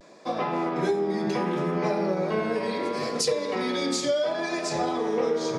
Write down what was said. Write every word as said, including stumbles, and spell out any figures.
Let me give you my life. Take me to church, I worship.